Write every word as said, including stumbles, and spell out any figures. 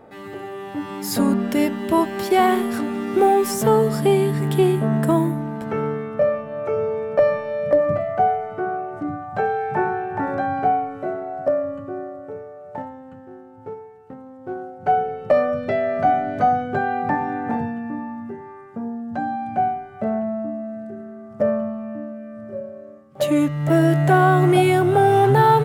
Sous tes paupières, mon sourire qui campe. Tu peux dormir, mon âme,